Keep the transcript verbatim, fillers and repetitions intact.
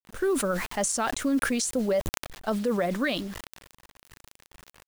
prover has sought to increase the width of the red ring.